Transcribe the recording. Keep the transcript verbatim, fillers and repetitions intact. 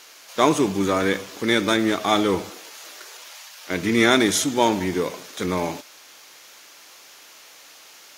တောင်းဆိုပူဇော်တဲ့ခုနှစ်တိုင်းများအားလုံးအဲဒီနေရာနေစုပေါင်းပြီးတော့ကျွန်တော်